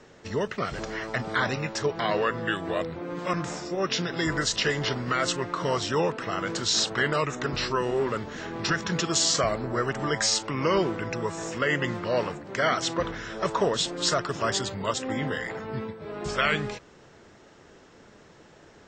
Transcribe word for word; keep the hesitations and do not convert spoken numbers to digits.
your planet and adding it to our new one. Unfortunately, this change in mass will cause your planet to spin out of control and drift into the sun, where it will explode into a flaming ball of gas. But, of course, sacrifices must be made. Thank you.